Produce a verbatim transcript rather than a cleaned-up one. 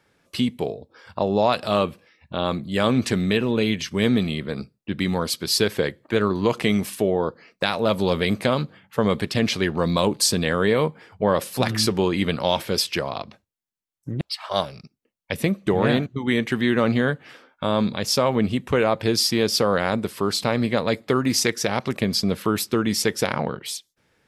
people, a lot of um, young to middle-aged women even, to be more specific, that are looking for that level of income from a potentially remote scenario or a flexible mm-hmm. even office job. Mm-hmm. A ton. I think Dorian, yeah. who we interviewed on here, um, I saw when he put up his C S R ad the first time, he got like thirty-six applicants in the first thirty-six hours.